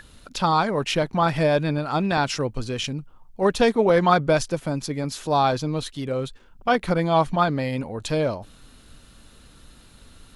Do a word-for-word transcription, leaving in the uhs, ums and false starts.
tie or check my head in an unnatural position, or take away my best defense against flies and mosquitoes by cutting off my mane or tail.